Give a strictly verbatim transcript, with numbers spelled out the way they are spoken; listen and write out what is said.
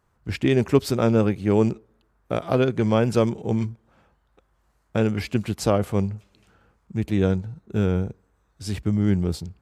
bestehenden Clubs in einer Region äh, alle gemeinsam um eine bestimmte Zahl von Mitgliedern äh, sich bemühen müssen.